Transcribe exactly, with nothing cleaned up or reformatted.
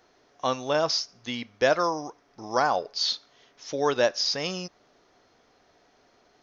unless the better routes for that same